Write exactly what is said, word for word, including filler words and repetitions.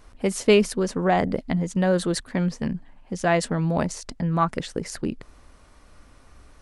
His face was red, and his nose was crimson. His eyes were moist and mawkishly sweet.